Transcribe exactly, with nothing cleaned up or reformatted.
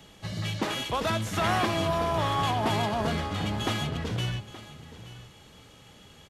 For that someone